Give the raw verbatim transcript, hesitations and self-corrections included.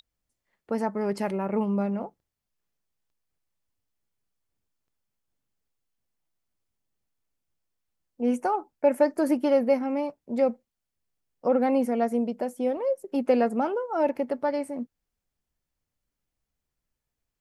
Pues aprovechar la rumba, ¿no? ¿Listo? Perfecto. Si quieres, déjame, yo organizo las invitaciones y te las mando a ver qué te parecen.